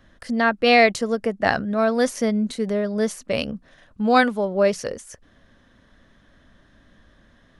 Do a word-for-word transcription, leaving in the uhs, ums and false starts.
could not bear to look at them, nor listen to their lisping, mournful voices.